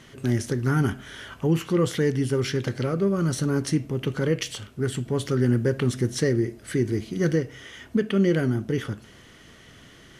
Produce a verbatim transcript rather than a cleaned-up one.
petnaestak dana, a uskoro sledi završetak radova na sanaciji potoka Rečica, gde su postavljene betonske cevi F I dve hiljade, betonirana prihvat.